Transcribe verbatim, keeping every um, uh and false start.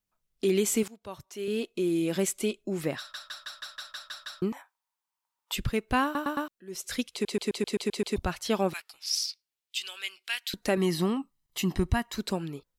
et laissez-vous porter et restez ouvert. Tu prépares le strict te partir en vacances. Tu n'emmènes pas toute ta maison, tu ne peux pas tout emmener.